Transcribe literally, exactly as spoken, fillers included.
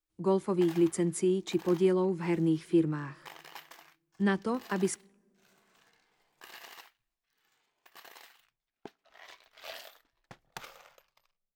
golfových licencií či podielov v herných firmách. Na to, aby